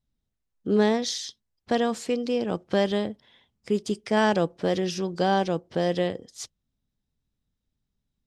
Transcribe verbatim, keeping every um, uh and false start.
mas para ofender ou para criticar ou para julgar ou para